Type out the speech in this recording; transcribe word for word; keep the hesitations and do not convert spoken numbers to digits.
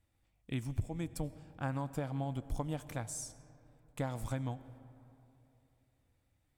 Et vous promettons un enterrement de première classe, car vraiment,